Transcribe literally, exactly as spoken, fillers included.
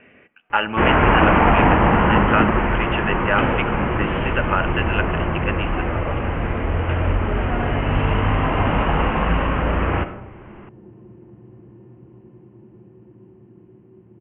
Al momento della pubblicazione l'album ricevette ampli consensi da parte della critica disc.